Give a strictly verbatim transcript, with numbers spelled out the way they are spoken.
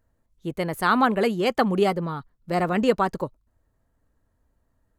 இத்தன சாமான்கள ஏத்த முடியாதுமா, வேற வண்டிய பாத்துக்கோ.